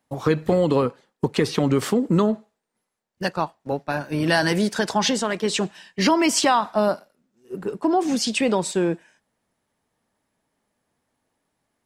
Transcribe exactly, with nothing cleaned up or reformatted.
répondre aux questions de fond, non. D'accord. Bon, bah, il a un avis très tranché sur la question. Jean Messia, euh, comment vous vous situez dans ce...